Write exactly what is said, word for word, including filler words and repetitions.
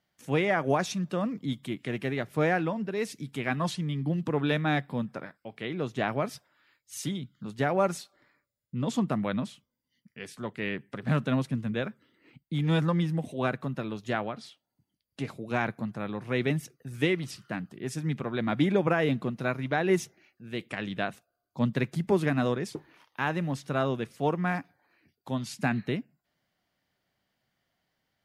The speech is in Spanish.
fue a Washington y que, que, que diga, fue a Londres y que ganó sin ningún problema contra, ok, los Jaguars. Sí, los Jaguars no son tan buenos, es lo que primero tenemos que entender, y no es lo mismo jugar contra los Jaguars que jugar contra los Ravens de visitante. Ese es mi problema. Bill O'Brien contra rivales de calidad, contra equipos ganadores, ha demostrado de forma constante